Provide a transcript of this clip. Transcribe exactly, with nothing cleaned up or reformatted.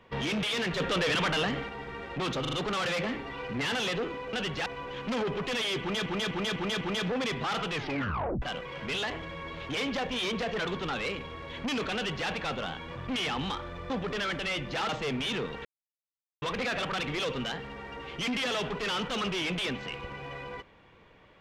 Indian అని చెప్తోంది వినపడ్డలా? నువ్వు చదువుకున్నవాడివేగా, జ్ఞానం లేదు. నది నువ్వు పుట్టిన ఈ పుణ్య పుణ్య పుణ్య పుణ్య పుణ్య భూమిని భారతదేశం అంటారు. బిల్ల ఏం జాతి ఏం జాతి అడుగుతున్నావే? నిన్ను కన్నది జాతి కాదురా, మీ అమ్మ. నువ్వు పుట్టిన వెంటనే జాసే మీరు ఒకటిగా కలపడానికి వీలవుతుందా? ఇండియాలో పుట్టిన అంతమంది ఇండియన్సే.